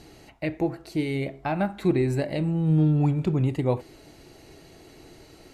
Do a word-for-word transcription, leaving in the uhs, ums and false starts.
É porque a natureza é muito bonita, igual